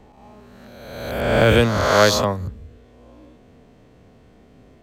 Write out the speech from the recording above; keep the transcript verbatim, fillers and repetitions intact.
Evan Wysong.